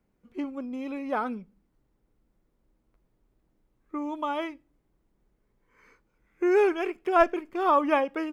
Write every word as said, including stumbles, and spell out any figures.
พิมพ์วันนี้หรือยังรู้ไหมเรื่องนั้นกลายเป็นข่าวใหญ่ไป